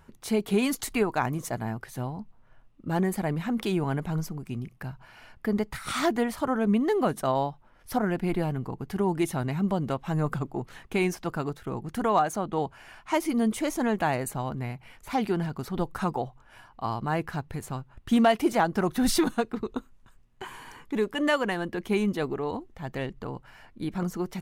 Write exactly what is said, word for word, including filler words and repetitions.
제 개인 스튜디오가 아니잖아요. 그죠? 많은 사람이 함께 이용하는 방송국이니까. 근데 다들 서로를 믿는 거죠. 서로를 배려하는 거고 들어오기 전에 한 번 더 방역하고 개인 소독하고 들어오고 들어와서도 할 수 있는 최선을 다해서 네 살균하고 소독하고 어, 마이크 앞에서 비말 튀지 않도록 조심하고 그리고 끝나고 나면 또 개인적으로 다들 또 이 방송국